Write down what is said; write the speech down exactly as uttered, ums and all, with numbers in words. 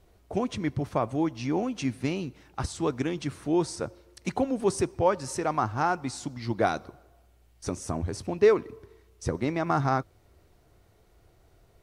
Conte-me, por favor, de onde vem a sua grande força e como você pode ser amarrado e subjugado? Sansão respondeu-lhe: se alguém me amarrar